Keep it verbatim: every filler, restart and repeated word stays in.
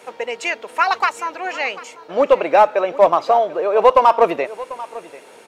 Benedito, fala com a Sandra urgente. Muito obrigado pela informação. Eu, eu vou tomar providência. Eu vou tomar providência.